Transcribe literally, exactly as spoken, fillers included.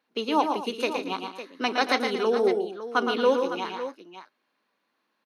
ปีที่หกปีที่เจ็ดอย่างเงี้ยมันก็จะมีลูกพอมีลูกอย่างเงี้ย